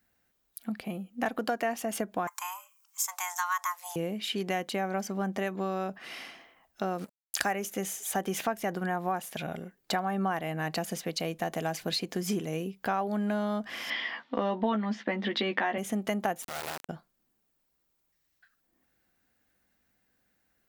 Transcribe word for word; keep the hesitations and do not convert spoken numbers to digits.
Ok, dar cu toate astea se poate. Sunteți dovada vie și de aceea vreau să vă întreb uh, uh, care este satisfacția dumneavoastră cea mai mare în această specialitate la sfârșitul zilei, ca un uh, bonus pentru cei care sunt tentați să aleagă.